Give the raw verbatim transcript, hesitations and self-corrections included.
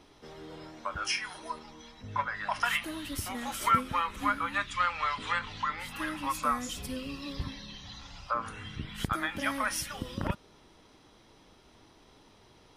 Voilà. Tu vois? Comme elle est. On vous voit, on voit, on y a tout un voit, on voit, on voit, on voit ça. Amen, Dieu, pas si on